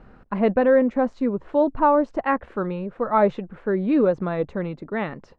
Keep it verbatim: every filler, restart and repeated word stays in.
I had better entrust you with full powers to act for me, for I should prefer you as my attorney to Grant.